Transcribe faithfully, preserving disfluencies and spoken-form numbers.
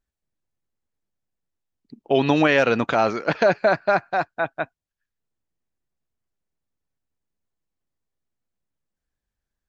Ou não era, no caso.